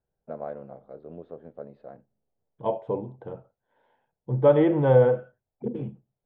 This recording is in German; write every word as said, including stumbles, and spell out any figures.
meiner Meinung nach. Also muss auf jeden Fall nicht sein. Absolut, ja. Und dann eben, äh,